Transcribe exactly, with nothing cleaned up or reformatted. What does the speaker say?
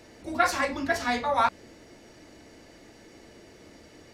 กูก็ใช้มึงก็ใช้ปะวะ